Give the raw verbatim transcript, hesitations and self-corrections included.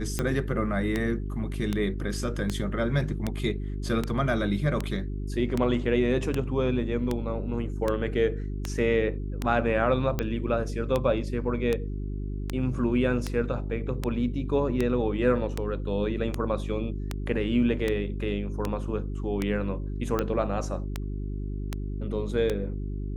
estrella, pero nadie como que le presta atención realmente, como que se lo toman a la ligera o qué. Sí, que más ligera, y de hecho yo estuve leyendo una, unos informes que se banearon las películas de ciertos países porque influían ciertos aspectos políticos y del gobierno sobre todo, y la información creíble que, que informa su, su gobierno, y sobre todo la NASA. Entonces